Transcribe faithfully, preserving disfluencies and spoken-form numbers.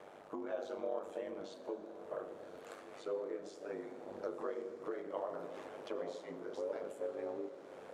who has a more famous book. So it's the, a great, great honor to receive this. Thank you.